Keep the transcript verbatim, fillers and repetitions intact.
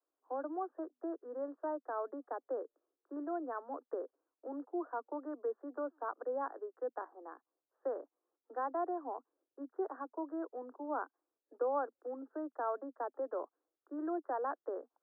ᱦᱚᱲᱢᱚ ᱥᱮᱫ ᱛᱮ ᱤᱨᱟᱹᱞ ᱥᱟᱭ ᱠᱟᱹᱣᱰᱤ ᱠᱟᱛᱮᱫ ᱠᱤᱞᱳ ᱧᱟᱢᱚᱜ ᱛᱮ ᱩᱱᱠᱩ ᱦᱟᱹᱠᱩ ᱜᱮ ᱵᱮᱥᱤ ᱫᱚ ᱥᱟᱵ ᱨᱮᱭᱟᱜ ᱨᱤᱠᱟᱹ ᱛᱟᱦᱮᱱᱟ ᱥᱮ ᱜᱟᱰᱟ ᱨᱮᱦᱚᱸ ᱤᱪᱟᱹᱜ ᱦᱟᱹᱠᱩ ᱜᱮ ᱩᱱᱠᱩᱣᱟᱜ ᱫᱚᱨ ᱯᱩᱱ ᱥᱟᱭ ᱠᱟᱹᱣᱰᱤ ᱠᱟᱛᱮ ᱫᱚ ᱠᱤᱞᱳ ᱪᱟᱞᱟᱜ ᱛᱮ